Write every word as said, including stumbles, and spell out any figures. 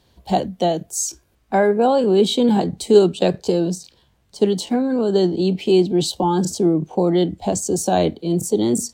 pet deaths. Our evaluation had two objectives: to determine whether the E P A's response to reported pesticide incidents